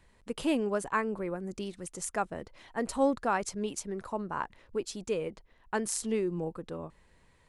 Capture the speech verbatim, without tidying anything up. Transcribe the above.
The king was angry when the deed was discovered and told Guy to meet him in combat, which he did, and slew Morgodor.